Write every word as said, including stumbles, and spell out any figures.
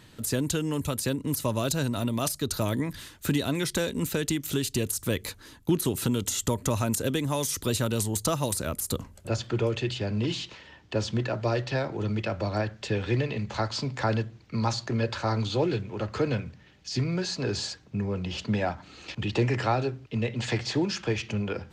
Patientinnen und Patienten zwar weiterhin eine Maske tragen, für die Angestellten fällt die Pflicht jetzt weg. Gut so, findet Doktor Heinz Ebbinghaus, Sprecher der Soester Hausärzte. Das bedeutet ja nicht, dass Mitarbeiter oder Mitarbeiterinnen in Praxen keine Maske mehr tragen sollen oder können. Sie müssen es nur nicht mehr. Und ich denke, gerade in der Infektionssprechstunde